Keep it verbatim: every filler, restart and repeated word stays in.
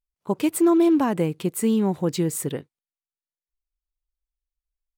補欠のメンバーで欠員を補充する。